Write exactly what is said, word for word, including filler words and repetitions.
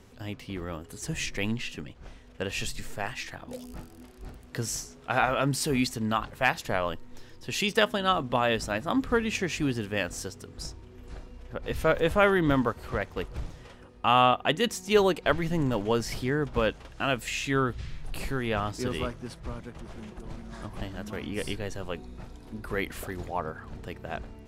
I T ruins. It's so strange to me that it's just you fast travel. Because I'm so used to not fast traveling. So she's definitely not bioscience. I'm pretty sure she was advanced systems. If I, if I remember correctly. Uh, I did steal like everything that was here, but out of sheer curiosity. Feels like this project has been going on. Okay, that's right. You, you guys have like great free water. I'll take that.